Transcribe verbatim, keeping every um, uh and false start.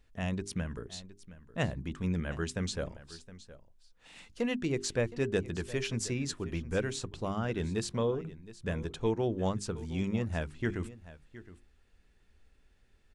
and its members, and between the members themselves. Can it be expected that the deficiencies would be better supplied in this mode than the total wants of the Union have heretofore?